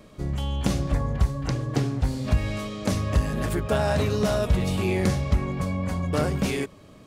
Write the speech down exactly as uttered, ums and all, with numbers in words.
And everybody loved it here, but you.